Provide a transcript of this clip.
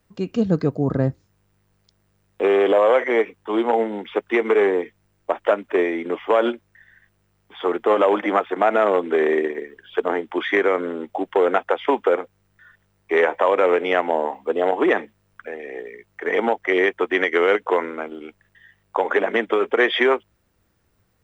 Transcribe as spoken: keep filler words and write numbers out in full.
¿Qué, qué es lo que ocurre? Eh, la verdad que tuvimos un septiembre bastante inusual, sobre todo la última semana donde se nos impusieron cupo de nafta super, que hasta ahora veníamos, veníamos bien. Eh, creemos que esto tiene que ver con el congelamiento de precios